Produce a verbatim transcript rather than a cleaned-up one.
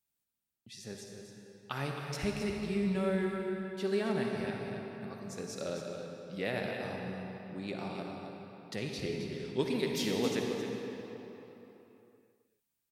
She says, I take it you know Juliana here? And Lachlan says, uh, yeah, um, we are dating. Looking at Jill as if...